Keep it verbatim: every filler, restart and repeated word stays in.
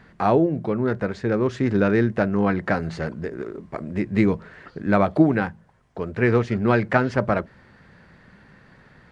aún con una tercera dosis la Delta no alcanza. De, de, digo, la vacuna con tres dosis no alcanza para